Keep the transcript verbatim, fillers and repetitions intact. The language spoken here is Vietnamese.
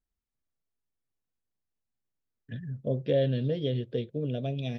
Ok này, nếu vậy thì tiệc của mình là ban ngày